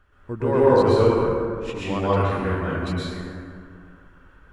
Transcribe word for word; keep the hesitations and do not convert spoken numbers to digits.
Her door was open. She wanted to hear my music.